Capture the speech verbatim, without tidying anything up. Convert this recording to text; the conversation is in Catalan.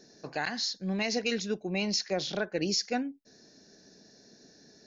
En tal cas, només aquells documents que es requerisquen